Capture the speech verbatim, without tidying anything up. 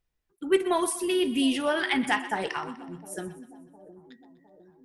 with mostly visual and tactile outputs.